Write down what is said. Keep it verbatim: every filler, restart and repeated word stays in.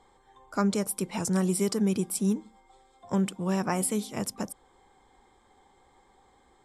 Kommt jetzt die personalisierte Medizin? Und woher weiß ich als Patient,